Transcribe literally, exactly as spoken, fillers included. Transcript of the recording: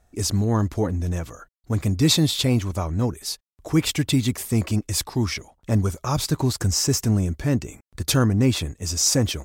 is more important than ever. When conditions change without notice, quick strategic thinking is crucial. And with obstacles consistently impending, determination is essential